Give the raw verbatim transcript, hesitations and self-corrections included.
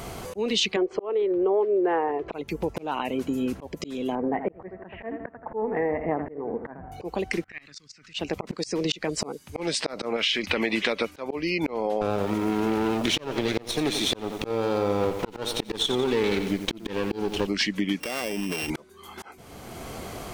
undici canzoni non eh, tra le più popolari di Bob Dylan. E questa scelta come è avvenuta? Con quale criterio sono state scelte proprio queste undici canzoni? Non è stata una scelta meditata a tavolino, mm, diciamo che le canzoni si sono un po' proposte da sole in virtù della loro traducibilità o meno.